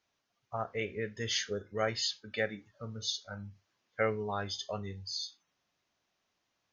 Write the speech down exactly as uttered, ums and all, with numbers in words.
I ate a dish with rice, spaghetti, hummus and caramelized onions.